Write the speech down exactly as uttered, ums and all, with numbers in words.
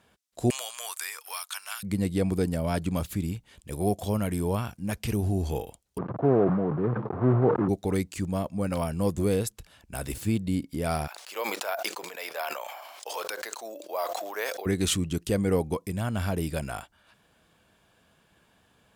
Kuma ũmũthĩ wa kana nginyagia mũthenya wa Jumapili nĩgũgũkorwo na riũa na kĩrũhuho. Ũtukũ wa ũmũthĩ huho igũkorwo ikiuma mwena wa northwest na thibidi ya kilomita ikũmi na ithano. Ũhotekeku wa kure ũrĩ gĩcunjĩ kĩa mĩrongo ĩnana harĩ igana.